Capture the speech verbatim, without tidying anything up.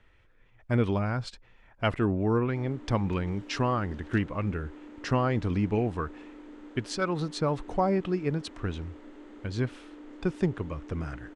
And at last, after whirling and tumbling, trying to creep under, trying to leap over, it settles itself quietly in its prison, as if to think about the matter.